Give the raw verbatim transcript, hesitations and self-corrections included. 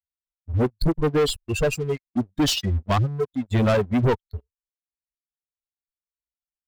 মধ্যপ্রদেশ প্রশাসনিক উদ্দেশ্যে বাহান্নটি জেলায় বিভক্ত।